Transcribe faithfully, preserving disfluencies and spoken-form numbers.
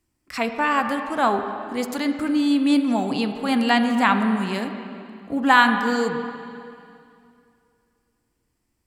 खायफा हादोरफोराव रेस्टुरेन्टफोरनि मेनुआव एम्फौ एनलानि जामुं नुयो, अब्ला आं गो...